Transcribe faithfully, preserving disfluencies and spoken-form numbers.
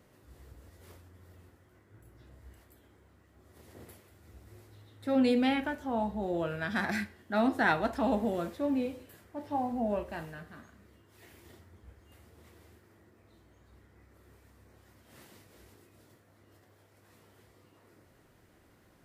ช่วงนี้แม่ก็โทรโหลนะคะน้องสาวก็โทรโหลช่วงนี้ก็โทรโหลกันนะคะ